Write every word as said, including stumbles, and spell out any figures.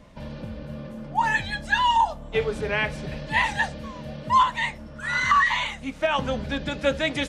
What did you do? It was an accident. Jesus fucking Christ! He fell. The, the, the, the thing just